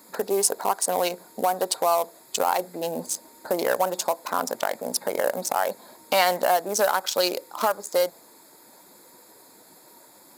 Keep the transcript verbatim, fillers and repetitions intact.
produce approximately one to twelve dried beans per year, one to twelve pounds of dried beans per year, I'm sorry. And uh, these are actually harvested